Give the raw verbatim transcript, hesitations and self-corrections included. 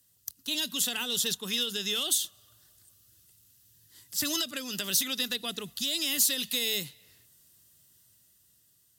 ¿Quién acusará a los escogidos de Dios? Segunda pregunta, versículo treinta y cuatro. ¿Quién es el que